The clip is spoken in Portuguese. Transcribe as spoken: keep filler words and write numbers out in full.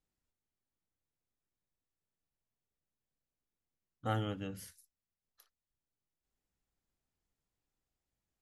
Ai, meu Deus.